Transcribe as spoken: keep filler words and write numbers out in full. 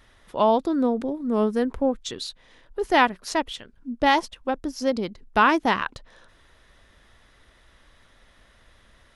all the noble northern porches, without exception, best represented by that